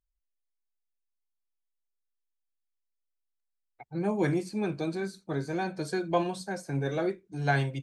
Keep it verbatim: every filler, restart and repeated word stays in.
Ah, no, buenísimo. Entonces, por ese lado, entonces vamos a extender la, vi- la invitación